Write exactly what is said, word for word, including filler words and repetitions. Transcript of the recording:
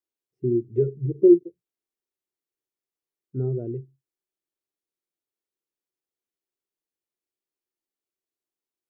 Sí, yo yo tengo no, dale.